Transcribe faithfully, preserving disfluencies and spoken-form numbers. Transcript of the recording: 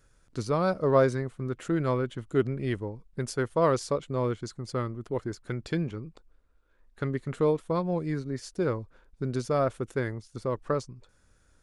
Desire arising from the true knowledge of good and evil, insofar as such knowledge is concerned with what is contingent, can be controlled far more easily still than desire for things that are present.